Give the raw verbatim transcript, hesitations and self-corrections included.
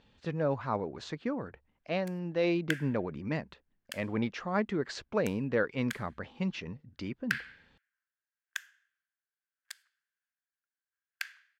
to know how it was secured, and they didn't know what he meant. And when he tried to explain, their incomprehension deepened.